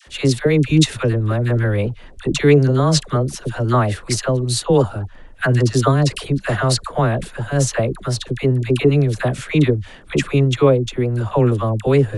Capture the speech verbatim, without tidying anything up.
She is very beautiful in my memory, but during the last months of her life we seldom saw her, and the desire to keep the house quiet for her sake must have been the beginning of that freedom which we enjoyed during the whole of our boyhood.